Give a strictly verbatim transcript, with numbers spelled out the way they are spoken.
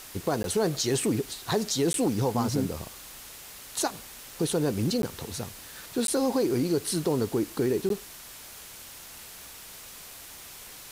一半的，虽然结束以后还是结束以后发生的哈，账会算在民进党头上，就是社会会有一个自动的归归类，就是。